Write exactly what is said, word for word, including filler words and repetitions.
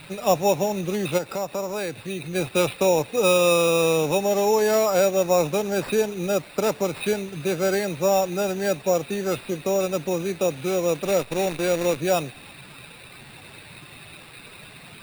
Apo thonë ndryshe, katërdhjetë pikë njëzet e shtatë, V M R O-ja edhe vazhdon me qenë në tre përqind diferenca nërmjet partive shqiptare në pozitat dy dhe tre fronti evropian.